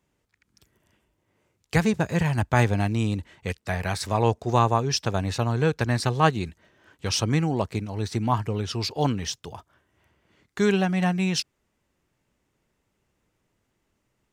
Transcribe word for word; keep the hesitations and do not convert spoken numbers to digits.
Kävipä eräänä päivänä niin, että eräs valokuvaava ystäväni sanoi löytäneensä lajin, jossa minullakin olisi mahdollisuus onnistua. Kyllä minä niin